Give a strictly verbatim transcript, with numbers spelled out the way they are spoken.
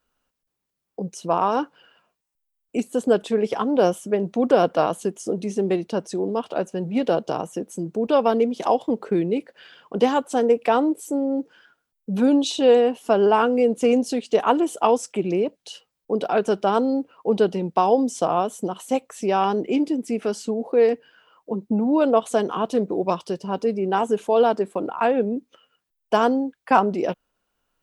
Und zwar ist das natürlich anders, wenn Buddha da sitzt und diese Meditation macht, als wenn wir da da sitzen. Buddha war nämlich auch 'n König und der hat seine ganzen Wünsche, Verlangen, Sehnsüchte, alles ausgelebt. Und als er dann unter dem Baum saß, nach sechs Jahren intensiver Suche und nur noch seinen Atem beobachtet hatte, die Nase voll hatte von allem, dann kam die